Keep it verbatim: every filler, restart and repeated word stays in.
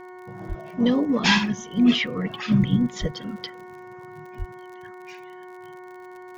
No one was injured in the incident.